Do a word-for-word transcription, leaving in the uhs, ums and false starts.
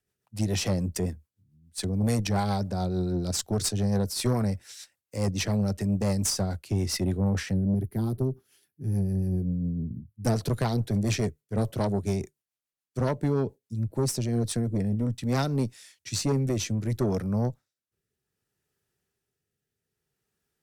di recente. Secondo me già dalla scorsa generazione è diciamo una tendenza che si riconosce nel mercato. Ehm, d'altro canto invece però trovo che proprio in questa generazione qui, negli ultimi anni, ci sia invece un ritorno